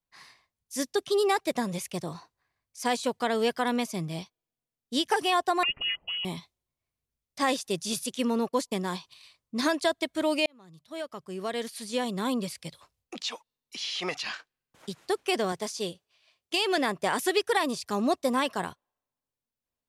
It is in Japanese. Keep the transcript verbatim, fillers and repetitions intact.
ずっと気になってたんですけど、最初から上から目線で、いい加減頭ね。大して実績も残してない、なんちゃってプロゲーマーにとやかく言われる筋合いないんですけど。ちょ、姫ちゃん。言っとくけど私、ゲームなんて遊びくらいにしか思ってないから。